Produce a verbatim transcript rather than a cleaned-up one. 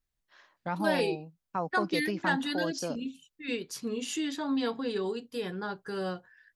然对，后还有让别人构给对方感觉那个情拖着。绪情绪上面会有一点那个，